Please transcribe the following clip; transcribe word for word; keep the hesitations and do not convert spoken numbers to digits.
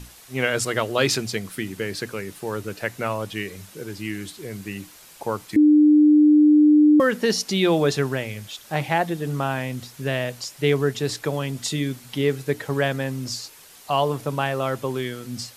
you know, as like a licensing fee, basically, for the technology that is used in the Quark two. Before this deal was arranged, I had it in mind that they were just going to give the Karemans all of the Mylar balloons